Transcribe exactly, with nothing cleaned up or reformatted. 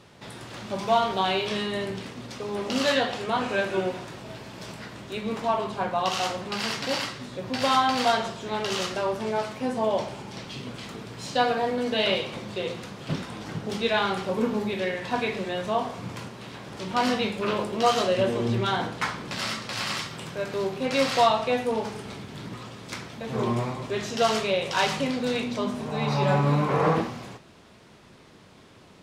전반 나이는 좀 흔들렸지만 그래도 이 분 파로 잘 막았다고 생각했고 후반만 집중하면 된다고 생각해서 시작을 했는데 이제 보기랑 더블 보기를 하게 되면서 좀 하늘이 무너져 내렸었지만 그래도 캐디 오빠가 계속 계속 외치던 게 I can do it, just do it이라고